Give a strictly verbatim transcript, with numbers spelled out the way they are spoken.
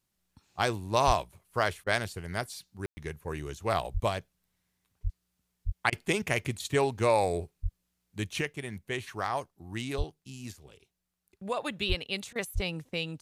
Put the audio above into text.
I love fresh venison, and that's really good for you as well. But I think I could still go the chicken and fish route real easily. What would be an interesting thing